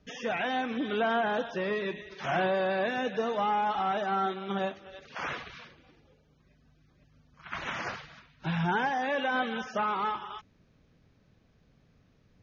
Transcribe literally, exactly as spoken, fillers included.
عملت عدوانها هل انصار